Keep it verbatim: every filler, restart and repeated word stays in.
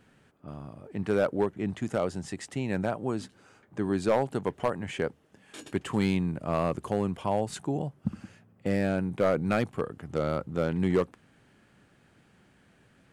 uh, into that work in two thousand sixteen, and that was the result of a partnership between uh, the Colin Powell School and uh, NYPIRG, the, the New York